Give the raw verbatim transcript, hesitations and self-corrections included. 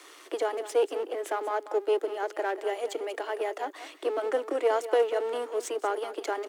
की जानिब से इन इल्ज़ामात को बेबुनियाद करार दिया है, जिनमें कहा गया था कि मंगल को रियाज पर यमनी हौसी बागियों की जानिब